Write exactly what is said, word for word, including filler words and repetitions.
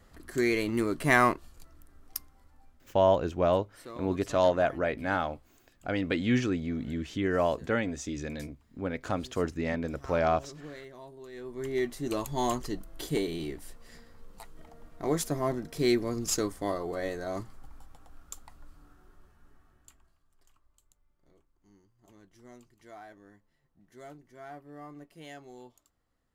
create a new account. Fall as well, so and we'll get to all that right now. I mean, but usually you, you hear all during the season, and when it comes towards the end in the playoffs. All the way, all the way over here to the haunted cave. I wish the haunted cave wasn't so far away, though. I'm a drunk driver. Drunk driver on the camel.